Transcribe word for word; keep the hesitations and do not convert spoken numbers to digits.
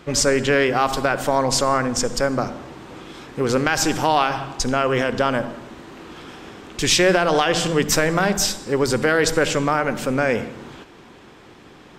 C G after that final siren in September. It was a massive high to know we had done it. To share that elation with teammates, it was a very special moment for me.